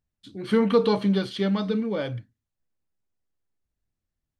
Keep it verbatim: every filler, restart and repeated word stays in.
Um filme que eu tô a fim de assistir é Madame Web.